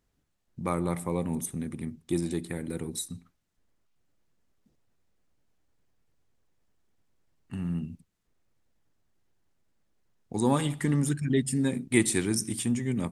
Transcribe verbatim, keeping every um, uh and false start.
Barlar falan olsun, ne bileyim, gezecek yerler olsun. Hmm. O zaman ilk günümüzü kale içinde geçiririz. İkinci gün ne